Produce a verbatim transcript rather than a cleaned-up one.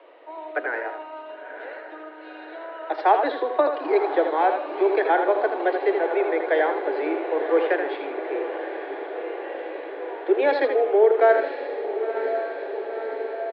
बनाया। असहाब सुफ़ा की एक जमात जो कि हर वक्त मस्जिद नबी में क़याम पजीर और रोशन नशीन थी, दुनिया से मुँह मोड़कर